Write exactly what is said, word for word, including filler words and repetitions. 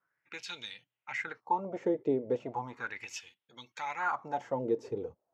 পেছনে আসলে কোন বিষয়টি বেশি ভূমিকা রেখেছে এবং কারা আপনার সঙ্গে ছিল?